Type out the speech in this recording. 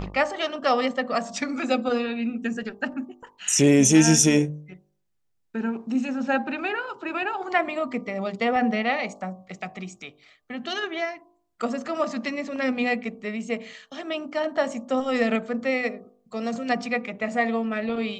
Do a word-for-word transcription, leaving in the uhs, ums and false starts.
caso yo nunca voy a estar, así yo empecé a poner bien intensa yo también. Sí, Y sí, sí, ya, sí. este, pero dices, o sea, primero, primero un amigo que te voltee bandera está, está triste, pero todavía cosas como si tú tienes una amiga que te dice, ay, me encantas y todo, y de repente conoce una chica que te hace algo malo y